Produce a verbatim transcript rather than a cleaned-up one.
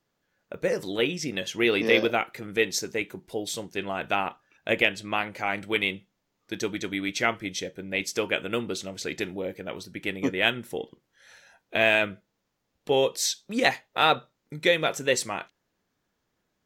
a bit of laziness, really. Yeah. They were that convinced that they could pull something like that against Mankind winning the W W E Championship, and they'd still get the numbers, and obviously it didn't work, and that was the beginning of the end for them. Um, but, yeah, uh, going back to this match,